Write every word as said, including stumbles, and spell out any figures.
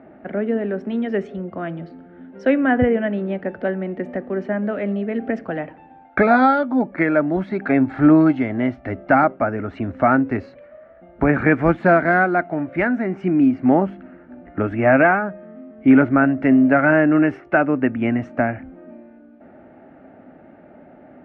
desarrollo de los niños de cinco años. Soy madre de una niña que actualmente está cursando el nivel preescolar. Claro que la música influye en esta etapa de los infantes, pues reforzará la confianza en sí mismos, los guiará y los mantendrá en un estado de bienestar.